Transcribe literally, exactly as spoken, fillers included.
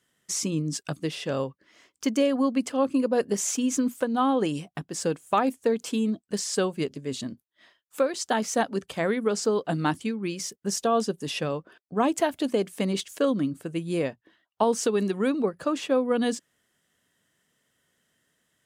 scenes of the show. Today we'll be talking about the season finale, episode five thirteen, The Soviet Division. First, I sat with Kerry Russell and Matthew Rhys, the stars of the show, right after they'd finished filming for the year. Also in the room were co-showrunners